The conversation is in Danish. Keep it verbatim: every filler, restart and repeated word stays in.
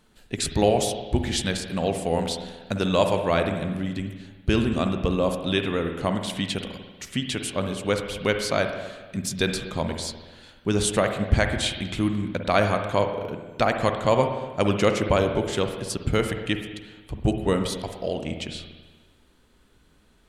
explores bookishness in all forms and the love of writing and reading, building on the beloved literary comics featured, featured on his web, website, Incidental Comics. With a striking package, including a die-cut co- die-cut cover, I Will Judge You By Your Bookshelf is the perfect gift for bookworms of all ages.